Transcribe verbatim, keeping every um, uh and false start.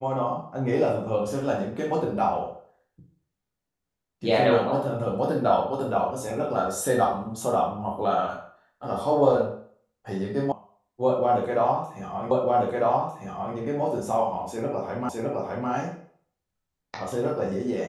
mối đó anh nghĩ là thường thường sẽ là những cái mối tình đầu. Thì Dạ khi đúng mà mối rồi. thường thường mối tình đầu mối tình đầu nó sẽ rất là sôi động sôi động hoặc là nó là khó quên. Thì những cái mối quên qua được cái đó thì họ quên qua được cái đó thì họ những cái mối tình sau họ sẽ rất là thoải mái sẽ rất là thoải mái họ sẽ rất là dễ dàng